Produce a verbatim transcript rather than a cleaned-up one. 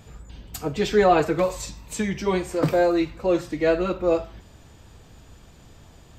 I've just realised I've got two joints that are fairly close together, but